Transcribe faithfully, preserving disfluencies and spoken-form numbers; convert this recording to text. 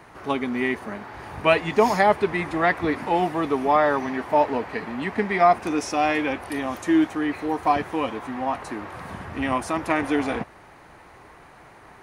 plug in the A-frame. But you don't have to be directly over the wire when you're fault locating. You can be off to the side at, you know, two, three, four, five foot if you want to. You know, sometimes there's a